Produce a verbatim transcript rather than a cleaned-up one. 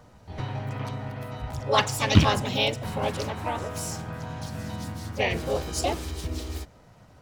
I like to sanitise my hands before I do my products. Very important step.